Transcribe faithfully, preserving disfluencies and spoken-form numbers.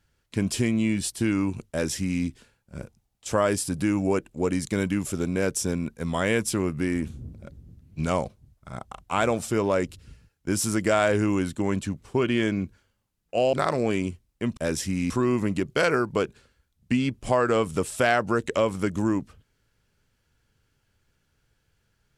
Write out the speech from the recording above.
continues to, as he uh, tries to do what, what he's going to do for the Nets? And, and my answer would be no. I don't feel like this is a guy who is going to put in all, not only as he improve and get better, but be part of the fabric of the group.